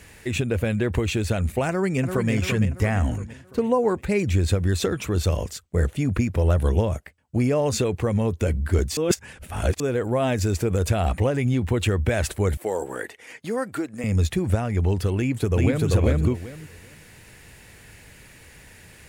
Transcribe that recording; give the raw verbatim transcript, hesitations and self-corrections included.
Defender pushes unflattering information down to lower pages of your search results where few people ever look. We also promote the good stuff so that it rises to the top, letting you put your best foot forward. Your good name is too valuable to leave to the leave whims to the of whim.